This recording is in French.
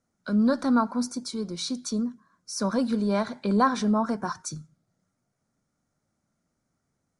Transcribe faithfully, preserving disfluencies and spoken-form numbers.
Notamment constituées de chitine, sont régulières et largement réparties.